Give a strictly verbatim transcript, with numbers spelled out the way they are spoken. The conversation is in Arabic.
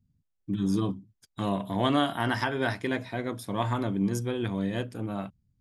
بالظبط. اه، هو انا انا حابب احكي لك حاجه بصراحه. انا بالنسبه للهوايات، انا